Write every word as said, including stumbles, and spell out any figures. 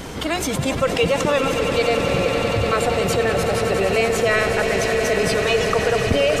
Quiero insistir porque ya sabemos que quieren más atención a los casos de violencia, atención al servicio médico, pero ¿qué es